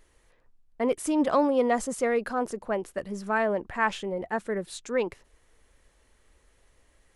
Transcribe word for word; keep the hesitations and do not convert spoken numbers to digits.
and it seemed only a necessary consequence that his violent passion and effort of strength